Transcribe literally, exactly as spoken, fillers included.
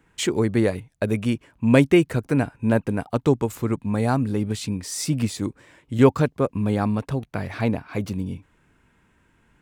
ꯁꯨ ꯑꯣꯏꯕ ꯌꯥꯏ ꯑꯗꯒꯤ ꯃꯩꯇꯩ ꯈꯛꯇꯅ ꯅꯠꯇꯅ ꯑꯇꯣꯞꯄ ꯐꯨꯔꯨꯞ ꯃꯌꯥꯝ ꯂꯩꯕꯁꯤꯡ ꯁꯤꯒꯤꯁꯨ ꯌꯣꯛꯈꯠꯄ ꯃꯌꯥꯝ ꯃꯊꯧ ꯇꯥꯏ ꯍꯥꯏꯅ ꯍꯥꯏꯖꯅꯤꯡꯉꯤ꯫